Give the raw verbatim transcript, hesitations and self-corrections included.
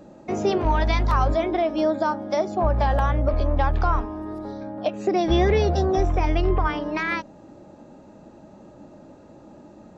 You can see more than one thousand reviews of this hotel on booking dot com. Its review rating is seven point nine.